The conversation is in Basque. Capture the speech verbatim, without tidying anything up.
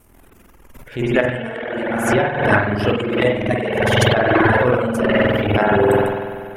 Hitler nazia eta Mussolini ere faxistaren aldekoa nintzen egin behar dugu.